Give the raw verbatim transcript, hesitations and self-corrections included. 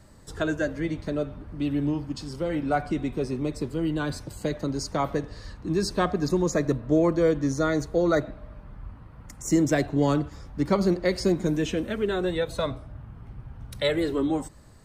Colors that really cannot be removed, which is very lucky because it makes a very nice effect on this carpet. In this carpet, it's almost like the border designs all like seems like one. It comes in excellent condition. Every now and then you have some areas where more